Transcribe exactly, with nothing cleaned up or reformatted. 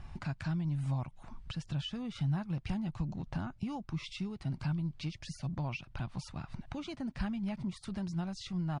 ka kamień w worku. Przestraszyły się nagle piania koguta i opuściły ten kamień gdzieś przy soborze prawosławnym. Później ten kamień jakimś cudem znalazł się na